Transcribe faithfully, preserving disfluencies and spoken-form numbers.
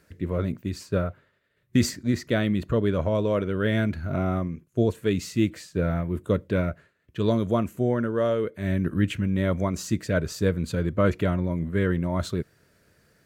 I think this uh, this this game is probably the highlight of the round. Um, fourth v six. Uh, we've got uh, Geelong have won four in a row, and Richmond now have won six out of seven. So they're both going along very nicely.